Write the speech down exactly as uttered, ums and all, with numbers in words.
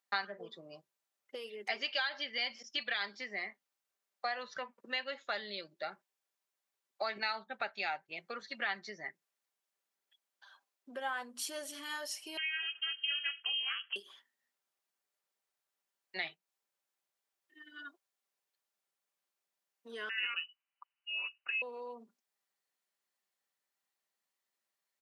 ध्यान से पूछूंगी। ठीक है। ऐसी क्या चीजें हैं जिसकी ब्रांचेस हैं पर उसका में कोई फल नहीं उगता और ना उसमें पत्तियां आती हैं पर उसकी ब्रांचेस हैं? ब्रांचेस हैं उसकी? नहीं या तो